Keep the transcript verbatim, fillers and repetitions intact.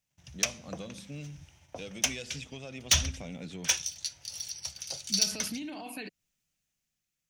Ja, ansonsten da wird mir jetzt nicht großartig was einfallen. Also das, was mir nur auffällt,